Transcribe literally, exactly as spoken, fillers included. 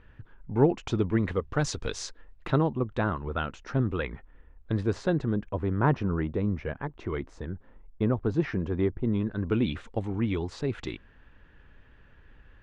brought to the brink of a precipice, cannot look down without trembling, and the sentiment of imaginary danger actuates him in opposition to the opinion and belief of real safety.